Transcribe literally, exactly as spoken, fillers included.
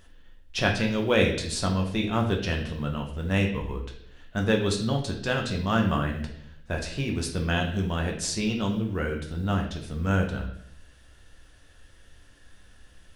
chatting away to some of the other gentlemen of the neighbourhood, and there was not a doubt in my mind that he was the man whom I had seen on the road the night of the murder.